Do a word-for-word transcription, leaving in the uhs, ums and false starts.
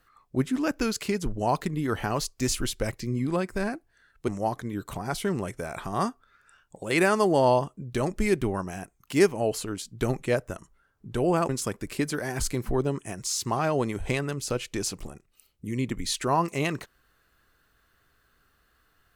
Would you let those kids walk into your house disrespecting you like that? But walk into your classroom like that, huh? Lay down the law. Don't be a doormat. Give ulcers. Don't get them. Dole out wins like the kids are asking for them and smile when you hand them such discipline. You need to be strong and